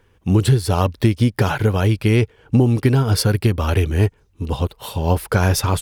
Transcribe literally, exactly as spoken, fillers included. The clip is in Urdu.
مجھے ضابطے کی کارروائی کے ممکنہ اثر کے بارے میں بہت خوف کا احساس